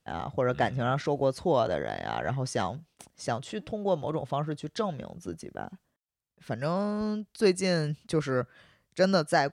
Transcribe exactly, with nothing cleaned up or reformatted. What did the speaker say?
啊，或者感情上受过挫的人呀，然后想想去通过某种方式去证明自己吧。反正最近就是真的在